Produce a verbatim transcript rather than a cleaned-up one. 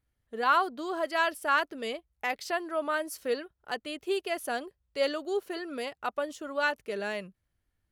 राव दू हजार सात मे एक्शन रोमांस फिल्म अतिथि के सङ्ग तेलुगु फिल्ममे अपन शुरुआत कयलनि।